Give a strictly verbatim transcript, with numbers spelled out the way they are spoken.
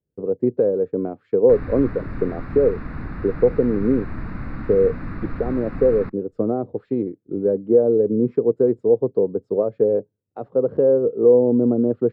החברתית האלה שמאפשרות, אוניפן, שמאפשר לתוכן מיני, שאישה מייצרת מרצונה החופשי, להגיע למי שרוצה לצרוך אותו בצורה שאף אחד אחר לא ממנף